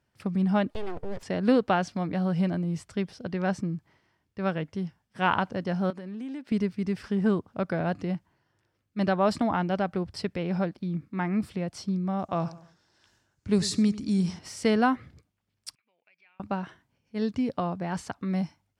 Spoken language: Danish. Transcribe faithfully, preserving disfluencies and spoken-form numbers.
få min hånd ind og ud. Så jeg lød bare, som om jeg havde hænderne i strips, og det var sådan, det var rigtig rart, at jeg havde den lille bitte, bitte frihed at gøre det. Men der var også nogle andre, der blev tilbageholdt i mange flere timer, og blev smidt i celler. Jeg var heldig at være sammen med